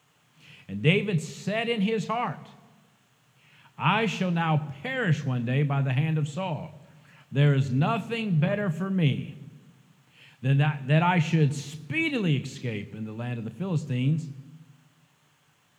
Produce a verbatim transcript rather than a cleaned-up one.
And David said in his heart, I shall now perish one day by the hand of Saul. There is nothing better for me than that, that I should speedily escape in the land of the Philistines